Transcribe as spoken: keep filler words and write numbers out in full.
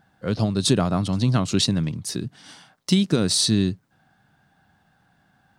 儿童的治疗当中经常出现的名词。第一个是